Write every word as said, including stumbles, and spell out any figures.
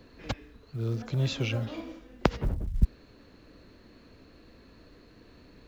Да заткнись уже.